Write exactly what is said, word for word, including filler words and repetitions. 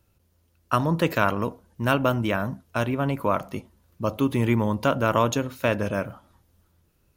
A Montecarlo Nalbandian arriva nei quarti, battuto in rimonta da Roger Federer.